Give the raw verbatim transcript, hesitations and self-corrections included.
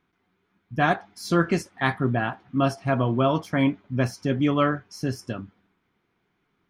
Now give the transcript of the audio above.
That circus acrobat must have a well-trained vestibular system.